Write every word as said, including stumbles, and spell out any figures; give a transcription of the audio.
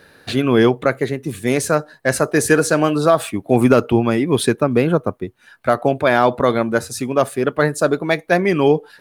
imagino eu, para que a gente vença essa terceira semana do desafio. Convido a turma aí, você também, J P, para acompanhar o programa dessa segunda-feira, para a gente saber como é que terminou